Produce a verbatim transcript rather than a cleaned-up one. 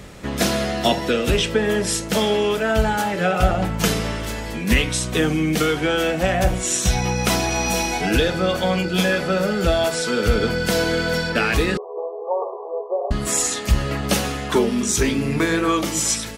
Ob du reich bist oder leider, nix im Bügelherz. Live und live lasse, das ist. Komm, sing mit uns.